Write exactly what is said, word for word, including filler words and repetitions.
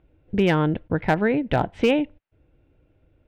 beyond recovery dot c a.